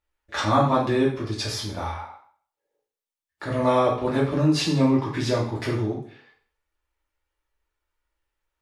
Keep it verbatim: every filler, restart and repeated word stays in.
강한 반대에 부딪혔습니다. 그러나 보네포는 신념을 굽히지 않고 결국